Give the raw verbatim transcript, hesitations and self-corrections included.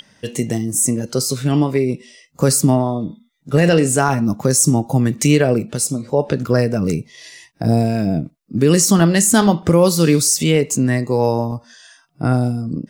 Dirty Dancinga, to su filmovi koje smo gledali zajedno, koje smo komentirali, pa smo ih opet gledali. E, bili su nam ne samo prozori u svijet, nego e,